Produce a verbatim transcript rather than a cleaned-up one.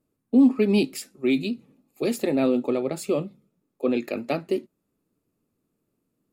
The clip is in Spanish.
Un remix reggae fue estrenado en colaboración con el cantante